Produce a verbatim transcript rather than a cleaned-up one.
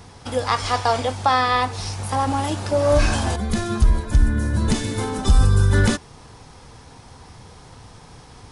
Idul Adha tahun depan. Assalamualaikum.